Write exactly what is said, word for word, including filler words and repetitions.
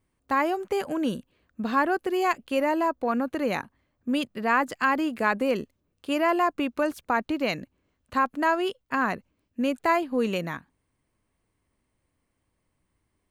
ᱛᱟᱭᱚᱢᱛᱮ ᱩᱱᱤ ᱵᱷᱟᱨᱚᱛ ᱨᱮᱭᱟᱜ ᱠᱮᱨᱟᱞᱟ ᱯᱚᱱᱚᱛ ᱨᱮᱭᱟᱜ ᱢᱤᱫ ᱨᱟᱡᱽᱟᱹᱨᱤ ᱜᱟᱫᱮᱞ ᱠᱮᱨᱟᱞᱟ ᱯᱤᱯᱚᱞᱥ ᱯᱟᱨᱴᱤ ᱨᱮᱱ ᱛᱷᱟᱯᱱᱟᱣᱤᱡ ᱟᱨ ᱱᱮᱛᱟᱭ ᱦᱩᱭ ᱞᱮᱱᱟ ᱾